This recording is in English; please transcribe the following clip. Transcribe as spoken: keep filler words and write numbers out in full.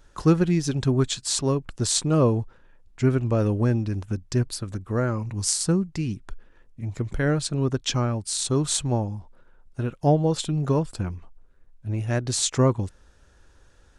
Acclivities into which it sloped, the snow, driven by the wind into the dips of the ground, was so deep, in comparison with a child so small, that it almost engulfed him, and he had to struggle.